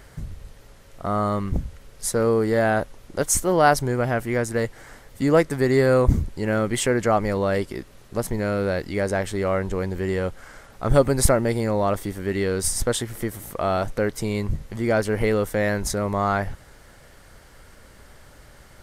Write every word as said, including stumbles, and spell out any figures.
Um, so yeah, that's the last move I have for you guys today. If you like the video, you know, be sure to drop me a like. It lets me know that you guys actually are enjoying the video. I'm hoping to start making a lot of FIFA videos, especially for FIFA uh, thirteen. If you guys are Halo fans, so am I.